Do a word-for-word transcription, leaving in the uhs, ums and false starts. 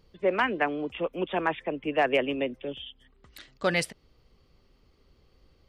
demandan mucho, mucha más cantidad de alimentos. Con este